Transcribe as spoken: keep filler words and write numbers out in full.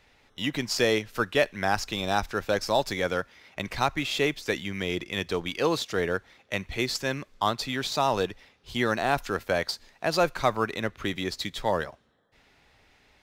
You can say forget masking in After Effects altogether and copy shapes that you made in Adobe Illustrator and paste them onto your solid here in After Effects, as I've covered in a previous tutorial.